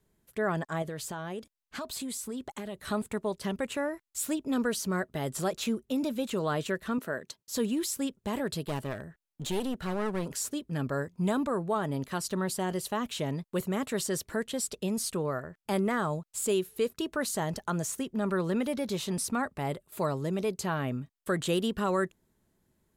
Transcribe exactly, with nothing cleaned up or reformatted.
on either side helps you sleep at a comfortable temperature. Sleep Number Smart Beds let you individualize your comfort so you sleep better together. J D Power ranks Sleep Number number one in customer satisfaction with mattresses purchased in-store. And now, save fifty percent on the Sleep Number Limited Edition Smart Bed for a limited time. For J D Power